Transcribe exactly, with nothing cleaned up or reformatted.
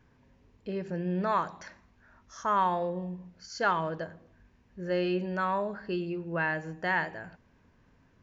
If not, how should they know he was dead?